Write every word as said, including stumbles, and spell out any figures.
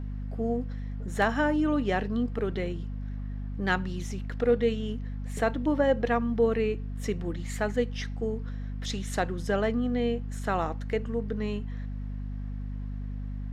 zahájilo jarní prodej. Nabízí k prodeji sadbové brambory, cibulí sazečku, přísadu zeleniny, salát kedlubny,